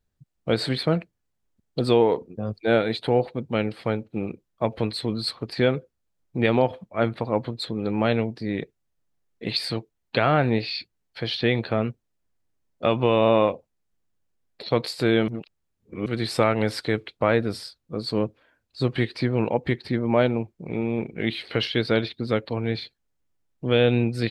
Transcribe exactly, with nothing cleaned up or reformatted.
Weißt du, wie ich meine? Also, Ja. ja, ich tue auch mit meinen Freunden ab und zu diskutieren. Und die haben auch einfach ab und zu eine Meinung, die ich so gar nicht verstehen kann. Aber trotzdem würde ich sagen, es gibt beides. Also subjektive und objektive Meinung. Hm, Ich verstehe es ehrlich gesagt auch nicht, wenn sich